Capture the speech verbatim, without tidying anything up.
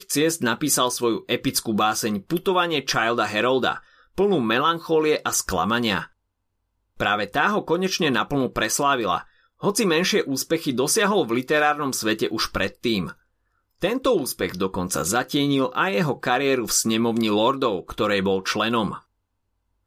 ciest napísal svoju epickú báseň Putovanie Childa Harolda, plnú melanchólie a sklamania. Práve tá ho konečne naplno preslávila, hoci menšie úspechy dosiahol v literárnom svete už predtým. Tento úspech dokonca zatienil aj jeho kariéru v snemovni lordov, ktorej bol členom.